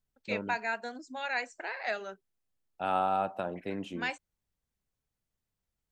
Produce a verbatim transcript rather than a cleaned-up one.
Porque Não. pagar danos morais para ela. Ah, tá, entendi. Mas